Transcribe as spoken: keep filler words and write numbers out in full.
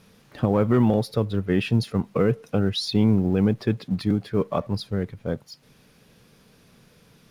However, most observations from Earth are seen limited due to atmospheric effects.